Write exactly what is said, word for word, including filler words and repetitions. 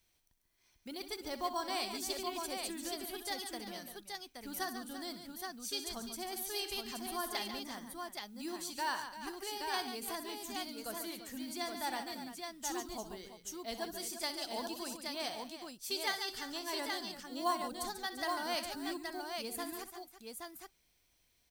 맨해튼 대법원에 이십일 일 제출된 소장에 따르면 교사 노조는 시 전체의 수입이 감소하지 않는 한 뉴욕시가 학교에 대한 예산을 줄이는 것을 금지한다라는 주법을 애덤스 시장이 어기고 있기에 시장이 강행하려는 오억 오천만 달러의 교육부 예산 삭